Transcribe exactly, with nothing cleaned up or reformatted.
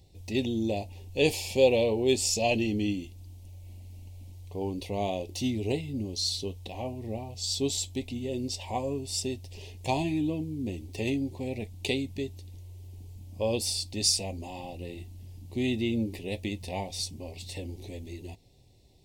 dilla effera vis animi contra Tyrrhenus ut aura suspiciens hausit caelum mentemque recepit os dissamare quid increpitas mortemque mina.